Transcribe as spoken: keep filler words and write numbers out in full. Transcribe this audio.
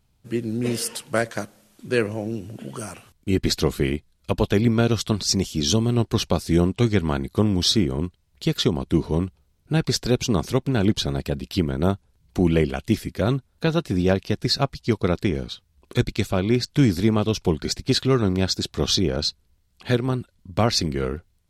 Η επιστροφή αποτελεί μέρος των συνεχιζόμενων προσπαθειών των γερμανικών μουσείων και αξιωματούχων να επιστρέψουν ανθρώπινα λείψανα και αντικείμενα που λαιλατήθηκαν κατά τη διάρκεια της αποικιοκρατίας. Ο επικεφαλής του Ιδρύματος Πολιτιστικής Κληρονομιάς της Πρωσίας, Hermann Barsinger,